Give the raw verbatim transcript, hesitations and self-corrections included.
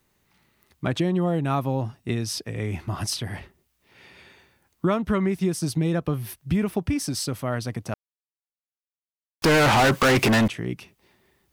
My January novel is a monster. Run Prometheus is made up of beautiful pieces so far as I could tell. Their heartbreak and intrigue.